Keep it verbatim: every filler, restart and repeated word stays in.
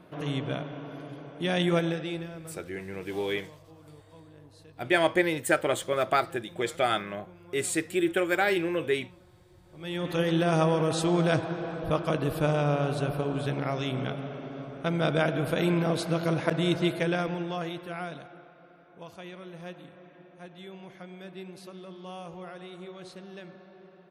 Sa di ognuno di voi. Abbiamo appena iniziato la seconda parte di questo anno e se ti ritroverai in uno dei أما بعد فإن أصدق الحديث كلام الله تعالى وخير الهدي هدي محمد صلى الله عليه وسلم